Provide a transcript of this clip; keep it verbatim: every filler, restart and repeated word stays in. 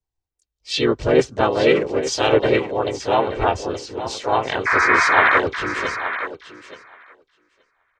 She replaced ballet with Saturday morning drama classes with a strong emphasis on elocution.